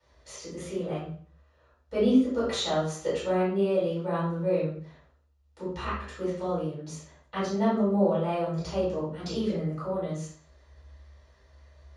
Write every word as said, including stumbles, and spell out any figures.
to the ceiling. Beneath the bookshelves that ran nearly round the room were packed with volumes, and a number more lay on the table and even in the corners.